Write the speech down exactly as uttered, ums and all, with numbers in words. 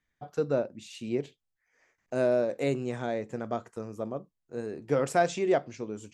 yaptığı da bir şiir. Ee, en nihayetine baktığın zaman. Ee, görsel şiir yapmış oluyorsun.